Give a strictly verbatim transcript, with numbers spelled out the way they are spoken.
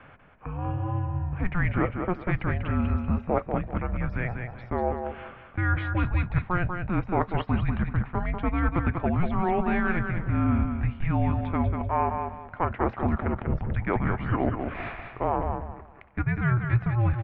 Hydrangea, just hydrangea is the like what I'm using. So they're slightly different, the socks are slightly different from each other, but the colors are all there, and I think the, the heel and toe um, contrast color kind of pulls them together. So, um, yeah, these are, it's a really